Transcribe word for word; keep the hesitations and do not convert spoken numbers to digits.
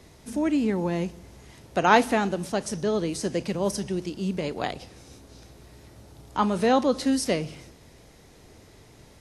forty-year way, but I found them flexibility so they could also do it the eBay way. I'm available Tuesday.